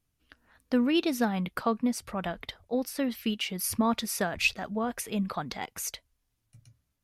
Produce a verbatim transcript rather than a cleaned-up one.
The redesigned Cognos product also features smarter search that works in context.